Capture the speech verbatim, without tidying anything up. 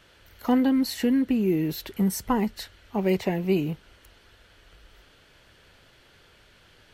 Condoms shouldn't be used in spite of H I V.